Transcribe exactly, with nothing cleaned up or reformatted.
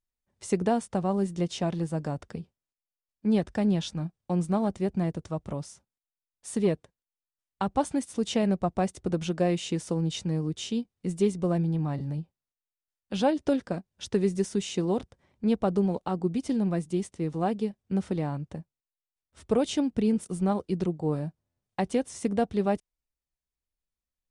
всегда оставалось для Чарли загадкой. Нет, конечно, он знал ответ на этот вопрос. Свет. Опасность случайно попасть под обжигающие солнечные лучи здесь была минимальной. Жаль только, что вездесущий лорд не подумал о губительном воздействии влаги на фолианты. Впрочем, принц знал и другое. Отец всегда плевать